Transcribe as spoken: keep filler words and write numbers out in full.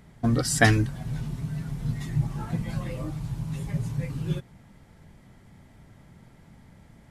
on the sand.